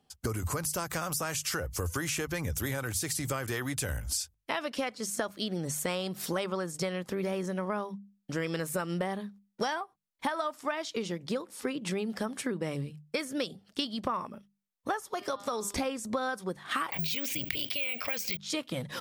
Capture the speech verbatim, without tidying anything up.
Go to quince.com slash trip for free shipping and three sixty-five day returns. Ever catch yourself eating the same flavorless dinner three days in a row? Dreaming of something better? Well, HelloFresh is your guilt-free dream come true, baby. It's me, Keke Palmer. Let's wake up those taste buds with hot, juicy pecan-crusted chicken